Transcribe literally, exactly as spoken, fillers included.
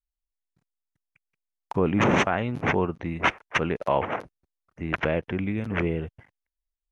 Qualifying for the play-offs, the Battalion were